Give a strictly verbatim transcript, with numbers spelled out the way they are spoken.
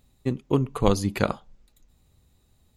und Korsika.